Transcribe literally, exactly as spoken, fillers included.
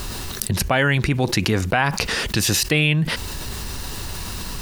inspiring people to give back, to sustain,